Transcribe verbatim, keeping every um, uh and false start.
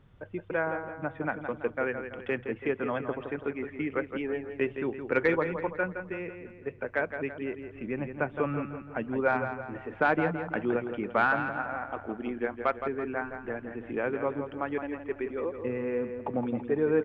la cifra nacional, son cerca del ochenta y siete, noventa por ciento que sí recibe P S U. Pero que es igual importante destacar de que si bien estas son ayudas necesarias, ayudas que van a, a cubrir gran parte de, la, de las necesidades de los adultos mayores en este periodo, eh, como Ministerio de